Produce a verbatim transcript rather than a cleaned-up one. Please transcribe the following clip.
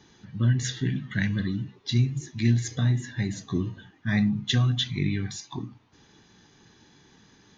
Burnsville Primary, James Gillespie High School, and George Heriot School.